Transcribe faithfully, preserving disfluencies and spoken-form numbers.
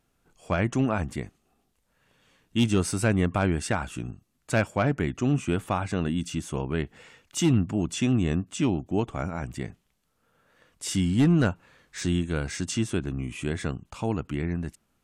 怀中案件。一九四三年八月下旬，在淮北中学发生了一起所谓进步青年救国团案件。起因呢，是一个十七岁的女学生偷了别人的